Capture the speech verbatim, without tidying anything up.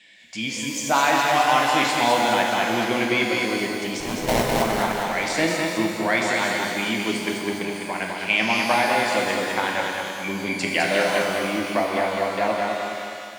decent sized one, honestly smaller than I thought it was going to be, but it was a decent sized one around Bryson, who Bryson, I believe, was the group in front of Cam on Friday, so they were kind of moving together, I believe, probably out out.